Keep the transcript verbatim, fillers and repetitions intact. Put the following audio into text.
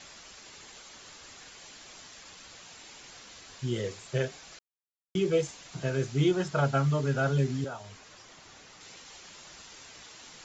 Y es, te vives, te desvives tratando de darle vida a otros.